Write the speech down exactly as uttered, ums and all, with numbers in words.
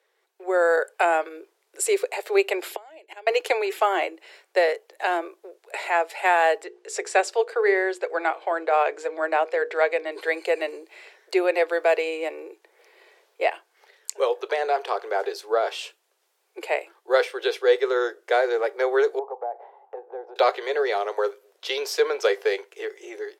we're um, see if, if we can find, how many can we find that um, have had successful careers that were not horn dogs and weren't out there drugging and drinking and doing everybody and, yeah. Well, the band I'm talking about is Rush. Okay. Rush were just regular guys. They're like, no, we're, we'll go back. There's a documentary on them where Gene Simmons, I think, either